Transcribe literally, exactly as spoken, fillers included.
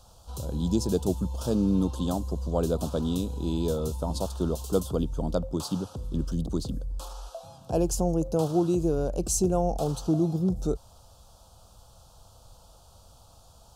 L'idée, c'est d'être au plus près de nos clients pour pouvoir les accompagner et euh, faire en sorte que leur club soit les plus rentables possible et le plus vite possible. Alexandre est un relais euh, excellent entre le groupe